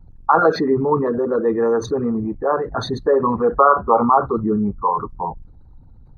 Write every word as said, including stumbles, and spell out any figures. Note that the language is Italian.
Alla cerimonia della degradazione militare assisteva un reparto armato di ogni corpo.